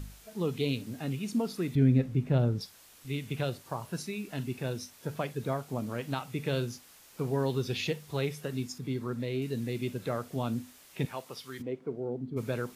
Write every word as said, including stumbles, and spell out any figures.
Logain, and he's mostly doing it because the because prophecy and because to fight the Dark One, right? Not because the world is a shit place that needs to be remade, and maybe the Dark One can help us remake the world into a better